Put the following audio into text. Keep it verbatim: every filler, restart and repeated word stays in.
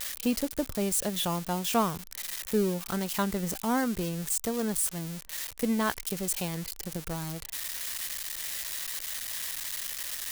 He took the place of Jean Valjean, who, on account of his arm being still in a sling, could not give his hand to the bride.